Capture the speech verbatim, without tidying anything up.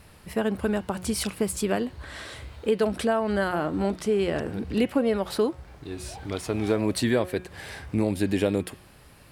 faire une première partie sur le festival. Et donc là, on a monté euh, les premiers morceaux. Yes, bah, ça nous a motivés en fait. Nous, on faisait déjà notre